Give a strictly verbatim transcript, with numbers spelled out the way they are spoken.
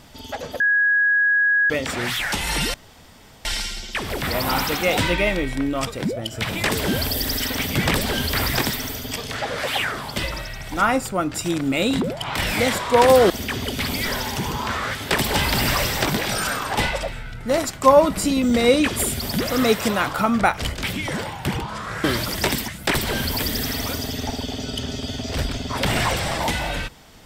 Expensive. Yeah, no, the game the game is not expensive. Nice one, teammate. Let's go. Let's go, teammates. We're making that comeback.